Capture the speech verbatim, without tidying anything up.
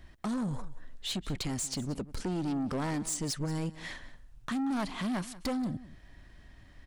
"Oh," she protested with a pleading glance his way, "I'm not half done."